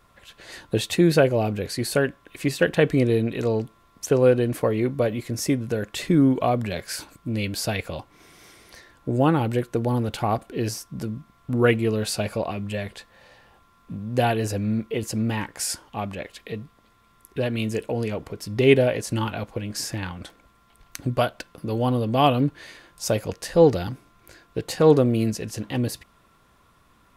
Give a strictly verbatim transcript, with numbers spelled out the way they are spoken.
There's two cycle objects. You start if you start typing it in, it'll fill it in for you, but you can see that there are two objects named cycle. One object, the one on the top, is the regular cycle object. That is a it's a max object. It that means it only outputs data. It's not outputting sound. But the one on the bottom, cycle tilde, the tilde means it's an M S P.